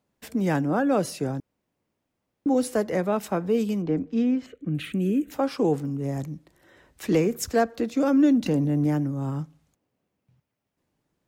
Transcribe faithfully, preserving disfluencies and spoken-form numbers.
fünften Januar losjagen. Muss das ever verwegen dem Eis und Schnee verschoben werden. Vielleicht klappt es ja am neunzehnten Januar.